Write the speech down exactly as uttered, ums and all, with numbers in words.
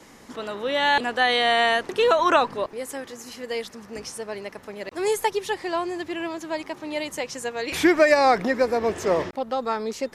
Imponowuje i nadaje takiego uroku. Ja cały czas mi się wydaje, że ten budynek się zawali na kaponierę. No on jest taki przechylony, dopiero remontowali kaponierę i co jak się zawali? Krzywe jak, nie wiadomo co. Podoba mi się.